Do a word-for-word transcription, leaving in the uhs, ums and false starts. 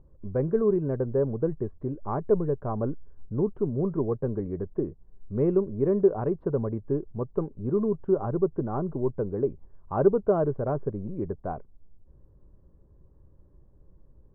பெங்களூரில் நடந்த முதல் டெஸ்டில் ஆட்டமிழக்காமல் நூற்று மூன்று ஓட்டங்கள் எடுத்து, மேலும் இரண்டு அரைச்சதம் அடித்து மொத்தம் இருநூற்று அறுபத்து நான்கு ஓட்டங்களை அறுபத்தாறு சராசரியில் எடுத்தார்.